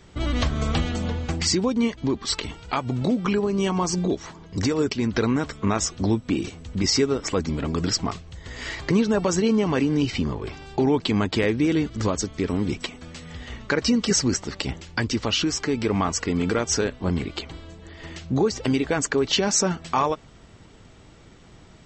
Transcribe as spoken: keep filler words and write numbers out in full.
Сегодня в выпуске. Обгугливание мозгов. Делает ли интернет нас глупее? Беседа с Владимиром Гадрисман. Книжное обозрение Марины Ефимовой. Уроки Макиавелли в двадцать первом веке. Картинки с выставки. Антифашистская германская эмиграция в Америке. Гость американского часа Алла